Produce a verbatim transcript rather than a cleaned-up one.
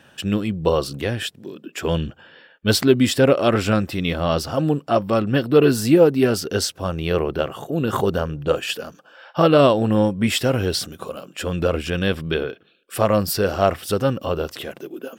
نوعی بازگشت بود، چون مثل بیشتر آرژانتینی ها از همون اول مقدار زیادی از اسپانیا رو در خون خودم داشتم. حالا اونو بیشتر حس میکنم، چون در ژنو به فرانسه حرف زدن عادت کرده بودم.